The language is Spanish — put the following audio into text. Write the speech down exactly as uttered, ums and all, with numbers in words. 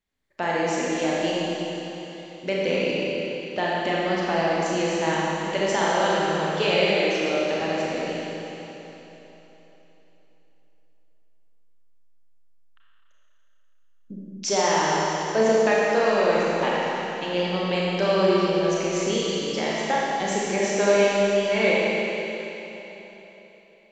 Parecería bien. Vete, tanteamos para ver si está interesado, a lo mejor quiere, eso te parecería bien. Ya, pues el pacto es en parte. En el momento dijimos que sí y ya está. Así que estoy en mi deber.